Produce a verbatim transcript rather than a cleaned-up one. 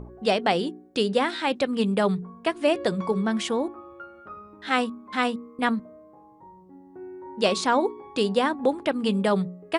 Giải bảy, trị giá hai trăm nghìn đồng, các vé tận cùng mang số hai hai năm. Giải sáu, trị giá bốn trăm nghìn đồng, các